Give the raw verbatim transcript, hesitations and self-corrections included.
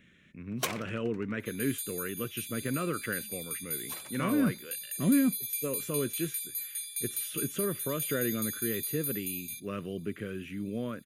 Mm-hmm. Why the hell would we make a news story? Let's just make another Transformers movie. You know, oh, yeah. like oh yeah. It's so so it's just it's it's sort of frustrating on the creativity level because you want